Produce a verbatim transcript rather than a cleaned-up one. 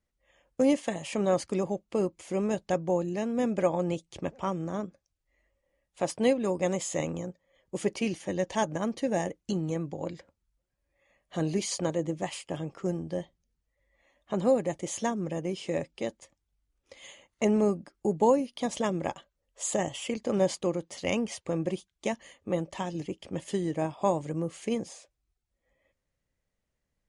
Ungefär som när han skulle hoppa upp för att möta bollen med en bra nick med pannan. Fast nu låg han i sängen och för tillfället hade han tyvärr ingen boll. Han lyssnade det värsta han kunde. Han hörde att det slamrade i köket. En mugg O'boy kan slamra, särskilt om den står och trängs på en bricka med en tallrik med fyra havremuffins.